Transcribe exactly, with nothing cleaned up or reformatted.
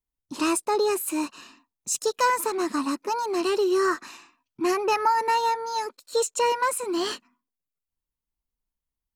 ラストリアス、指揮官様が楽になれるよう、何でもお悩みお聞きしちゃいますね。